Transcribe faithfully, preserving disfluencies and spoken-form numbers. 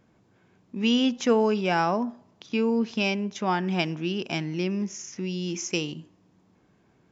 Wee Cho Yaw Kwek Hian Chuan Henry and Lim Swee Say